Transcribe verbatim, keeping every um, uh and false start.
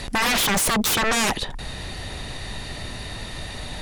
Masha said she might.